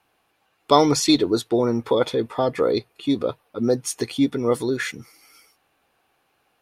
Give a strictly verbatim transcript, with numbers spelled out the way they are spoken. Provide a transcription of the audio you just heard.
Balmaceda was born in Puerto Padre, Cuba, amidst the Cuban Revolution.